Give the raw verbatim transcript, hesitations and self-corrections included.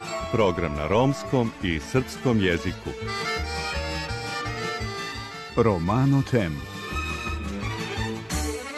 Program na romskom i srpskom jeziku. Romano Tem.